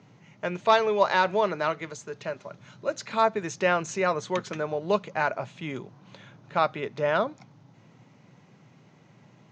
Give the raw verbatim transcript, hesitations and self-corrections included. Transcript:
And finally, we'll add one, and that'll give us the tenth one. Let's copy this down, see how this works, and then we'll look at a few. Copy it down.